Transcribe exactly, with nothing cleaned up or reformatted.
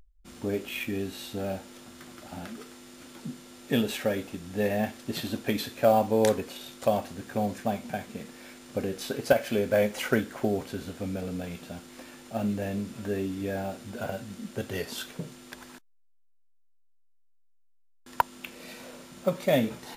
which is uh, uh, illustrated there. This is a piece of cardboard, it's part of the cornflake packet, but it's it's actually about three quarters of a millimetre, and then the uh, uh, the disc. Okay,